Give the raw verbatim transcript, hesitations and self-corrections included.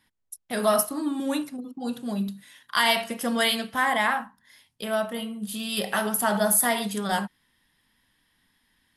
Eu gosto muito, muito, muito, muito. A época que eu morei no Pará, eu aprendi a gostar do açaí de lá.